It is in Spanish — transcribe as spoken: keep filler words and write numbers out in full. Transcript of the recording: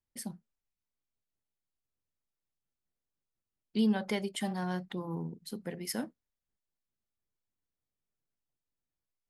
Eso. ¿Y no te ha dicho nada tu supervisor?